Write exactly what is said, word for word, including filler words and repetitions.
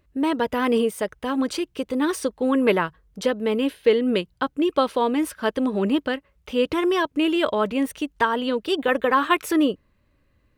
मैं बता नहीं सकता मुझे कितना सुकून मिला जब मैंने फिल्म में अपनी परफॉर्मेंस खत्म होने पर थिएटर में अपने लिए ऑडियंस की तालियों की गड़गड़ाहट सुनी।